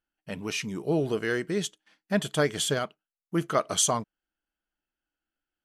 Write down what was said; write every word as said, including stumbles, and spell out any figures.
and wishing you all the very best. And to take us out, we've got a song